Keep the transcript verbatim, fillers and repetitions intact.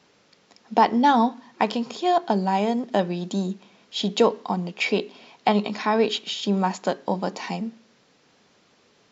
but now I can clear a lion already she joked on the trait and courage she mustered over time